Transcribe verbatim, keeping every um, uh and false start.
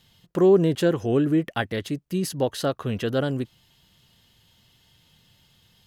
pro nature whole wheat आट्याचीं तीस बॉक्सां खंयच्या दरान विक